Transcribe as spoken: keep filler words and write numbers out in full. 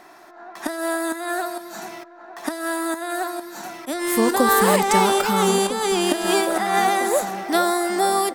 vocal fire dot com. No more